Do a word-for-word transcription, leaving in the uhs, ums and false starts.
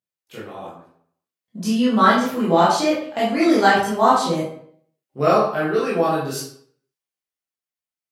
Turn on. Do you mind if we watch it? I'd really like to watch it. Well, I really wanted to...